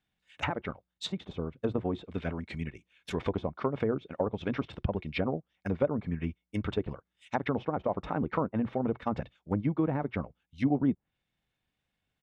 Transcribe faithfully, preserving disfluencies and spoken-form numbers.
The Havoc Journal seeks to serve as the voice of the veteran community through a focus on current affairs and articles of interest to the public in general and the veteran community in particular. Havoc Journal strives to offer timely, current, and informative content. When you go to Havoc Journal, you will read